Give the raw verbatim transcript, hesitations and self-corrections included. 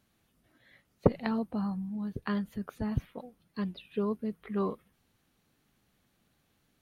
The album was unsuccessful and Ruby Blue!